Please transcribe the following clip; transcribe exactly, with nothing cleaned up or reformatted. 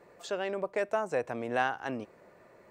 שראינו בקטע זה את המילה אני.